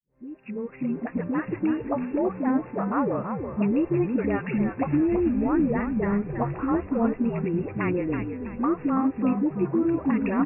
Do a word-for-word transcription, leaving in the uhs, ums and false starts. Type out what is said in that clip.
Motion capacity of four cells per hour. Uniqueness production of nearly one lakh tons of high quality trees annually are found from Bukit Guru and